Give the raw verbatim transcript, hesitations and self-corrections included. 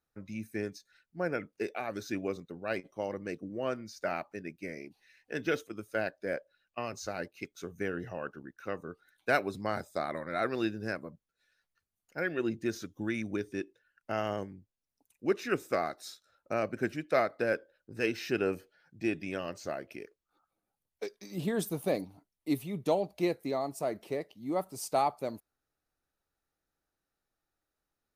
defense. Might not, it obviously wasn't the right call to make one stop in the game. And just for the fact that onside kicks are very hard to recover. That was my thought on it. I really didn't have a, I didn't really disagree with it. Um, what's your thoughts? Uh, because you thought that they should have did the onside kick. Here's the thing. If you don't get the onside kick, you have to stop them